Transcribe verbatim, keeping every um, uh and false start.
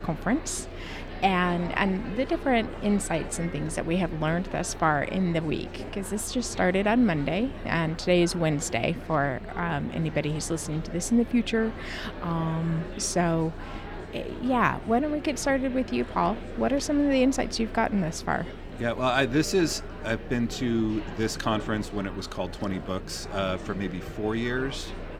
conference and and the different insights and things that we have learned thus far in the week, because this just started on Monday and today is Wednesday for um, anybody who's listening to this in the future. Um, so yeah, why don't we get started with you, Paul? What are some of the insights you've gotten thus far? Yeah, well, I, this is, I've been to this conference when it was called twenty books uh, for maybe four years.